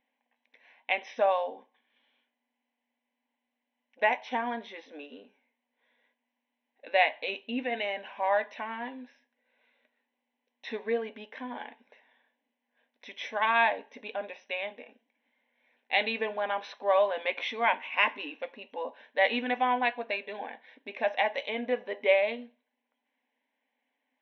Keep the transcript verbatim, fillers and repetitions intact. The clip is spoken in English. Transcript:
And so that challenges me that even in hard times, to really be kind, to try to be understanding. And even when I'm scrolling, make sure I'm happy for people, that even if I don't like what they're doing, because at the end of the day,